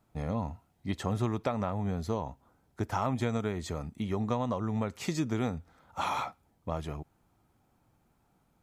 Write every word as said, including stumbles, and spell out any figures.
이게 전설로 딱 남으면서 그 다음 제너레이션, 이 용감한 얼룩말 키즈들은 아, 맞아.